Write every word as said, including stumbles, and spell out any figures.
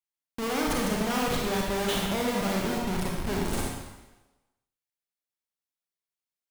We want to demolish the operation only by weapons of peace.